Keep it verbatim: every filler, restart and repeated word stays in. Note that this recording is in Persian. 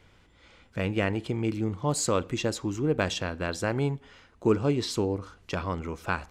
و این یعنی که میلیون ها سال پیش از حضور بشر در زمین، گل‌های سرخ جهان رو فتح